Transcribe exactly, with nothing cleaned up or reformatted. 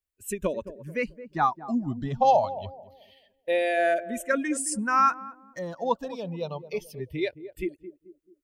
citat, väcka obehag. Eh, vi ska lyssna eh, återigen genom S V T till